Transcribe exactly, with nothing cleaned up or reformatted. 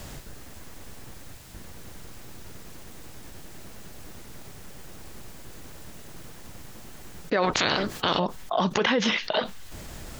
标准啊，哦，不太简单。